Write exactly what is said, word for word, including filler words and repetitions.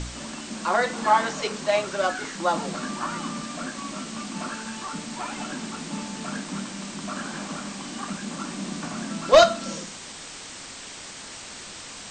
I heard promising things about this level. Whoops!